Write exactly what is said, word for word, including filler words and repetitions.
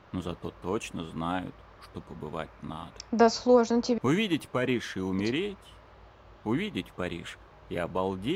но зато точно знают, что побывать надо. Да сложно тебе. Увидеть Париж и умереть, увидеть Париж и обалдеть.